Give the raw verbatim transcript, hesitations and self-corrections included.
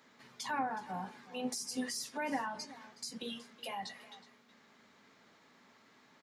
Tarava means to spread out, to be gathered.